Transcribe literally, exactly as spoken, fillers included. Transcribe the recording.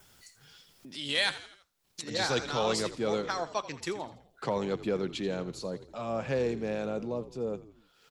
Yeah. yeah. Just like calling up the other power fucking to him. Calling up the other G M. It's like, uh, hey man, I'd love to